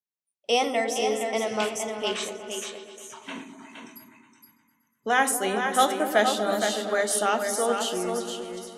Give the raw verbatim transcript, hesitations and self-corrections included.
and nurses and amongst patients. Lastly, health professionals should wear soft-soled shoes